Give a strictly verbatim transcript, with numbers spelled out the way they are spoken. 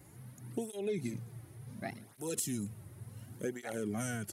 Who gonna leak it? Right. But you. They be out here lying